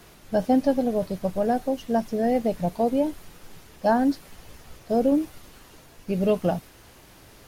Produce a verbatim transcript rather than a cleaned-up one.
Los centros del gótico polaco son las ciudades de Cracovia, Gdańsk, Torun y Wrocław.